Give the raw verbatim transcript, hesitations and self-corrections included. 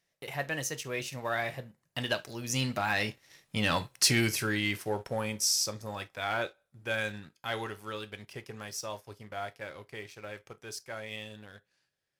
it had been a situation where I had ended up losing by, you know, two, three, four points, something like that, then I would have really been kicking myself looking back at, okay, should I have put this guy in? Or